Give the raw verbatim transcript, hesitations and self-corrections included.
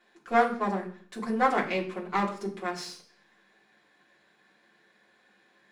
Grandmother took another apron out of the press.